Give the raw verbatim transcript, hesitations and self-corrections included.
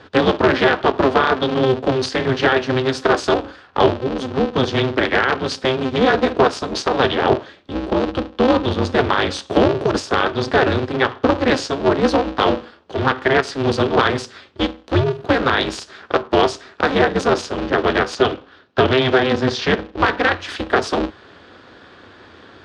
Pelo projeto aprovado no Conselho de Administração, alguns grupos de empregados têm readequação salarial, enquanto todos os demais concursados garantem a progressão horizontal, com acréscimos anuais e quinquenais após a realização de avaliação. Também vai existir uma gratificação